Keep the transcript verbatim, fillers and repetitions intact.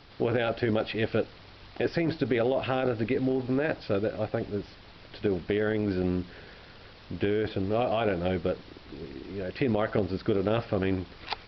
without too much effort. It seems to be a lot harder to get more than that, so that I think that's to do with bearings and dirt, and I, I don't know, but you know, ten microns is good enough. I mean,